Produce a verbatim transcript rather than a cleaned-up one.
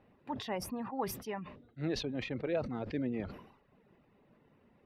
почесні гості. Мені сьогодні дуже приємно від імені